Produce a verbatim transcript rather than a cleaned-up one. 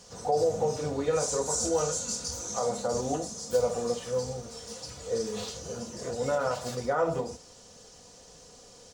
cómo contribuyen las tropas cubanas a la salud de la población, eh, en una, fumigando